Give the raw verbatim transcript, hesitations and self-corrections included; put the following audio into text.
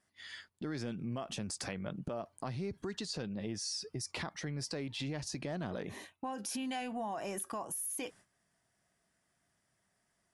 There isn't much entertainment, but I hear Bridgerton is is capturing the stage yet again, Ali. Well, do you know what? It's got six...